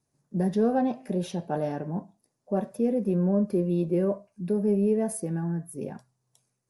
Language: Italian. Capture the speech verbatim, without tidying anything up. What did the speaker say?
Da giovane cresce a Palermo, quartiere di Montevideo dove vive assieme a una zia.